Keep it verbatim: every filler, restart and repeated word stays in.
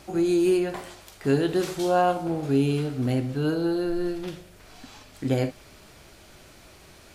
Mourir, que de voir mourir mes bœufs. Les